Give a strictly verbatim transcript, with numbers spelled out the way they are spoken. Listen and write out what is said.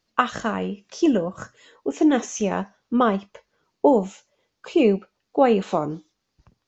achau, culhwch, wthanasia, maip, wf, ciwb, gwaywffon.